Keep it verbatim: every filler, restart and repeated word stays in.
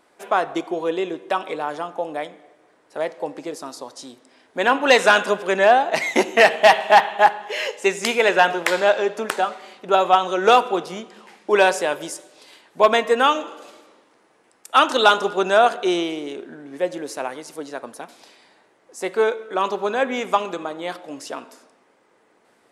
pas à décorréler le temps et l'argent qu'on gagne, ça va être compliqué de s'en sortir. Maintenant, pour les entrepreneurs, c'est sûr que les entrepreneurs, eux, tout le temps, ils doivent vendre leurs produits ou leurs services. Bon, maintenant, entre l'entrepreneur et, je vais dire le salarié, s'il faut dire ça comme ça, c'est que l'entrepreneur, lui, vend de manière consciente.